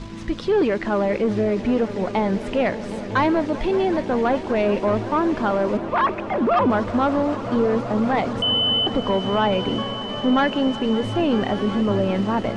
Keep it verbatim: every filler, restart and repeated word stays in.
This peculiar color is very beautiful and scarce. I am of opinion that the light gray or fawn color with black and well-marked muzzle, ears, and legs, typical variety, the markings being the same as the Himalayan rabbit.